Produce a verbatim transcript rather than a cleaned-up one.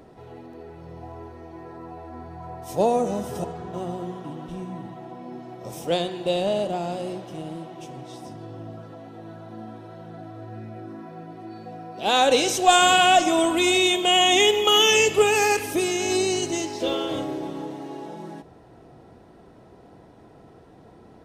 For I found in you a friend that I can trust. That is why you remain my great physician.